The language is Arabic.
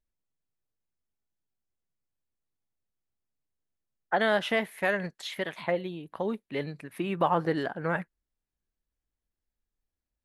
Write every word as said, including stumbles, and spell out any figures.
انا شايف فعلا التشفير الحالي قوي، لان في بعض الانواع